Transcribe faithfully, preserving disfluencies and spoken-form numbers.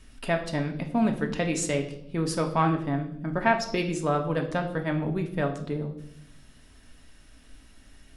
kept him, if only for Teddy's sake. He was so fond of him, and perhaps baby's love would have done for him what we failed to do.